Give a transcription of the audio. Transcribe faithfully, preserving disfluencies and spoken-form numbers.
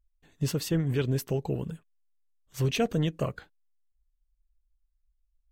не совсем верно истолкованы. Звучат они так.